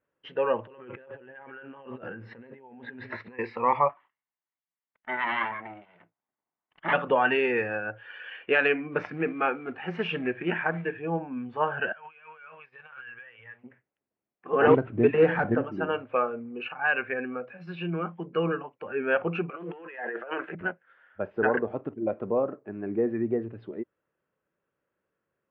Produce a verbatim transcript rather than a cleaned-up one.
مش دوري ابطال قبل كده، فاللي هي عاملاه النهارده السنه دي هو موسم استثنائي الصراحه. يعني هياخدوا عليه آه، يعني بس م- ما ما تحسش ان في حد فيهم ظاهر قوي قوي قوي زياده عن الباقي يعني. ولو عندك بيليه ديم حتى ديمبلي. مثلا فمش عارف يعني، ما تحسش انه ياخد دوري الابطال، ما ياخدش البالون دور يعني، فاهم الفكره؟ بس لا. برضه حط في الاعتبار ان الجائزه دي جائزه تسويقيه.